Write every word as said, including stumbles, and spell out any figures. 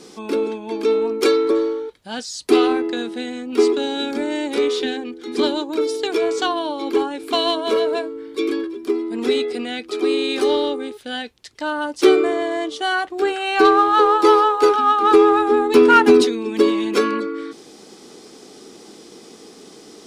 A spark of inspiration flows through us all by far. When we connect, we all reflect God's image that we are. We gotta tune in.